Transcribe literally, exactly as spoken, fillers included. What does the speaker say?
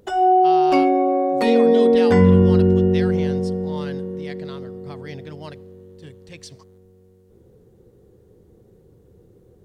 uh, they are no doubt going to want to put their hands on the economic recovery and are going to want to take some